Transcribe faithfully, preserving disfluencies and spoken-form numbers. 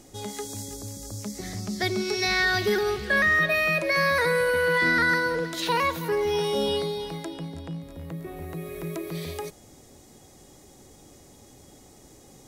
But now you're running around carefree.